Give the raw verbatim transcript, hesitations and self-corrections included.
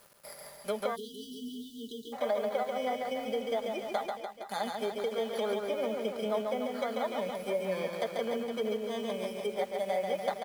Donc, on a une carte des services qui était présente sur le site, donc c'est une ancienne école, donc c'est une très très bonne connaissance des personnes âgées.